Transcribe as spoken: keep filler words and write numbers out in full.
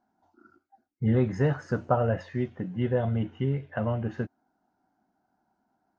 Il exerce par la suite divers métiers avant de se